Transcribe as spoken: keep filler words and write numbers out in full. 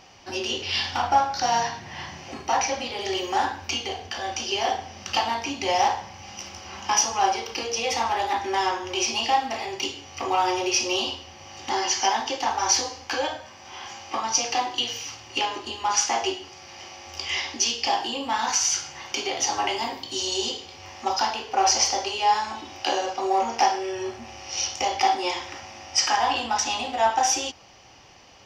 Jadi apakah empat lebih dari lima? Tidak, karena tiga, karena tidak. Langsung lanjut ke J sama dengan enam. Di sini kan berhenti pengulangannya di sini. Nah, sekarang kita masuk ke pengecekan if yang I-max tadi. Jika I-max tidak sama dengan I, maka diproses tadi yang e, pengurutan datanya. Sekarang I-max-nya ini berapa sih?